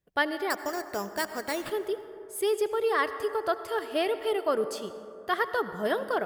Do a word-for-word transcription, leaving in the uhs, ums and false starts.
କମ୍ପାନୀରେ ଆପଣ ଟଙ୍କା ଖଟାଇଛନ୍ତି, ସେ ଯେପରି ଆର୍ଥିକ ତଥ୍ୟ ହେରଫେର କରୁଛି, ତାହା ତ ଭୟଙ୍କର।